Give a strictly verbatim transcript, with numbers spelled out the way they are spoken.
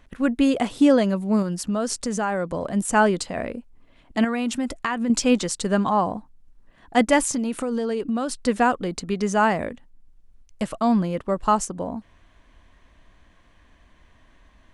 It would be a healing of wounds most desirable and salutary, an arrangement advantageous to them all, a destiny for Lily most devoutly to be desired, if only it were possible.